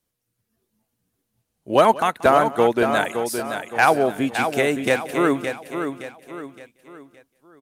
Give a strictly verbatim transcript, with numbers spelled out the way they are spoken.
Welcome, Locked On Golden Knights. How will V G K get through?